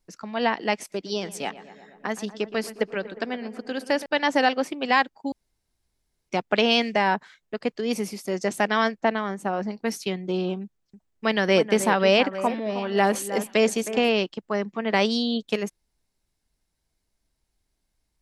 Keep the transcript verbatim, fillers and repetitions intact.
es como la, la experiencia. Así que pues de pronto también en un futuro ustedes pueden hacer algo similar, cu- te aprenda, lo que tú dices, si ustedes ya están avan- tan avanzados en cuestión de, bueno, de, de saber como las especies que, que pueden poner ahí, que les